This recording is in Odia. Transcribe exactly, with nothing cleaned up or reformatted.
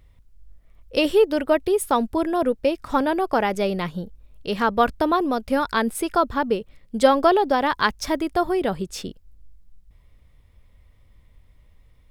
ଏହି ଦୁର୍ଗଟି ସମ୍ପୂର୍ଣ୍ଣ ରୂପେ ଖନନ କରାଯାଇନାହିଁ, ଏହା ବର୍ତ୍ତମାନ ମଧ୍ୟ ଆଂଶିକ ଭାବେ ଜଙ୍ଗଲ ଦ୍ୱାରା ଆଚ୍ଛାଦିତ ହୋଇ ରହିଛି ।